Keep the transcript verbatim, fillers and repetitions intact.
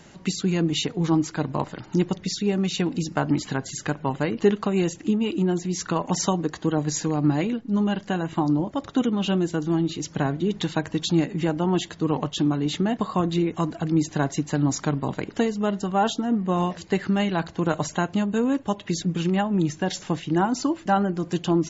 Podpisujemy się Urząd Skarbowy, nie podpisujemy się Izba Administracji Skarbowej, tylko jest imię i nazwisko osoby, która wysyła mail, numer telefonu, pod który możemy zadzwonić i sprawdzić, czy faktycznie wiadomość, którą otrzymaliśmy, pochodzi od administracji celno-skarbowej. To jest bardzo ważne, bo w tych mailach, które ostatnio były, podpis brzmiał Ministerstwo Finansów, dane dotyczące